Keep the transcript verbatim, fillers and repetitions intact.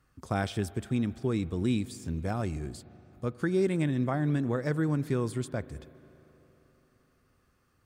clashes between employee beliefs and values, but creating an environment where everyone feels respected.